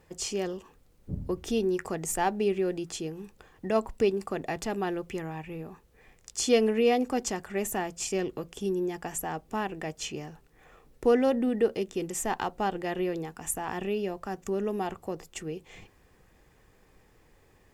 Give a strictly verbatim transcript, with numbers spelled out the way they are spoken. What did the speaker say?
achiel okinyi kod saa abiriyo odiechieng' dok piny kod atamalo piero ariyo. Chieng' rieny kochakre saa achiel okinyi nyaka saa apar gachiel. Polo dudo e kind saa apar gariyo nyaka saa ariyo ka thuolo mar koth chwe